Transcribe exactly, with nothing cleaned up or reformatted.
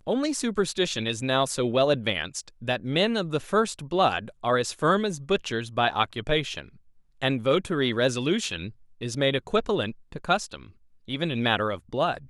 Only superstition is now so well advanced that men of the first blood are as firm as butchers by occupation, and votary resolution is made equivalent to custom, even in matter of blood.